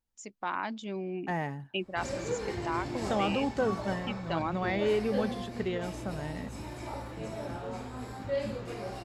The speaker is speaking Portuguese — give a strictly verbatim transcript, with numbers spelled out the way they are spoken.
participar de um, É. entre aspas, espetáculo São desse, adultas, né, e não são é não é adultas. ele e um monte de criança, né.